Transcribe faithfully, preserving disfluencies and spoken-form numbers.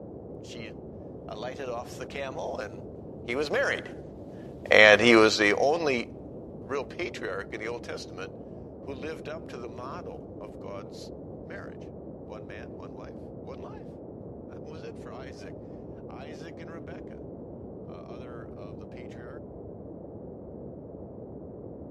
She alighted off the camel, and he was married. And he was the only real patriarch in the Old Testament who lived up to the model of God's marriage. One man, one wife, one life. That was it for Isaac. Isaac and Rebekah, uh, other of the patriarchs.